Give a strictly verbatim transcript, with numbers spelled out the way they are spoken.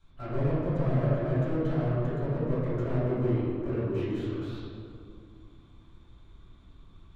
I made up the plan to enter a town, pick up a book, and try to read, but it was useless.